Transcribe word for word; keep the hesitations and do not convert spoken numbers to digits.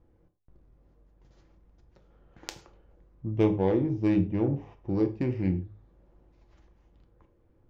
Давай зайдем в платежи.